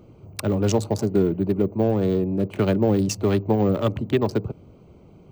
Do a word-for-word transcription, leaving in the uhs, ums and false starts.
Alors l'Agence française de de développement est naturellement et historiquement, heu, impliquée dans cette